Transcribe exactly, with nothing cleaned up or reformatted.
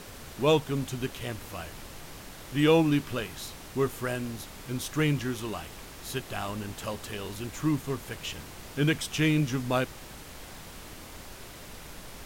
Welcome to the campfire, the only place where friends and strangers alike sit down and tell tales in truth or fiction, in exchange of my